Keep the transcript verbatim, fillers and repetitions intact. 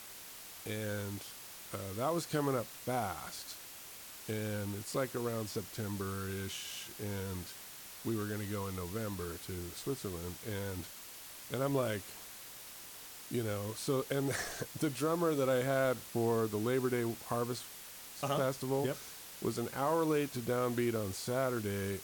And uh, that was coming up fast. And it's like around September-ish, and we were going to go in November to Switzerland. And and I'm like, you know, so, and the drummer that I had for the Labor Day Harvest uh-huh. Festival yep. was an hour late to Downbeat on Saturday,